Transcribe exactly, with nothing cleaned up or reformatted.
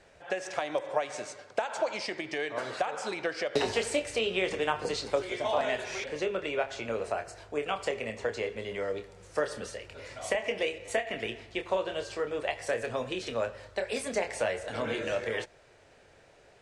This time of crisis. That's what you should be doing. That's leadership. After sixteen years of in opposition spokesperson on finance, presumably you actually know the facts. We have not taken in thirty-eight million euro a week. First mistake. Secondly, secondly, you've called on us to remove excise on home heating oil. There isn't excise on home heating oil, Piers.